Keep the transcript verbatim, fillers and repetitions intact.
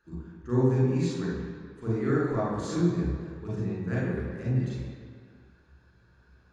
drove him eastward, for the Iroquois pursued him with an inveterate enmity.